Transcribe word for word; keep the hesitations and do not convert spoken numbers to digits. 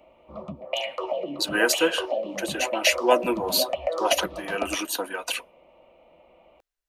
Zły jesteś? Przecież masz ładny głos, zwłaszcza gdy je rozrzuca wiatr.